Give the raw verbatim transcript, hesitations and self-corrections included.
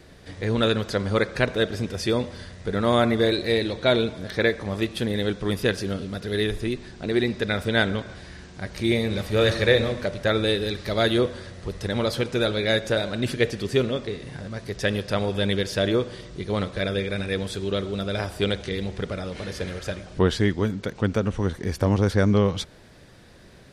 Es una de nuestras mejores cartas de presentación, pero no a nivel eh, local, de Jerez, como has dicho, ni a nivel provincial, sino, me atrevería a decir, a nivel internacional, ¿no? Aquí en la ciudad de Jerez, ¿no?, capital de, del caballo, pues tenemos la suerte de albergar esta magnífica institución, ¿no?, que además que este año estamos de aniversario y que, bueno, que ahora desgranaremos seguro algunas de las acciones que hemos preparado para ese aniversario. Pues sí, cuéntanos, porque estamos deseando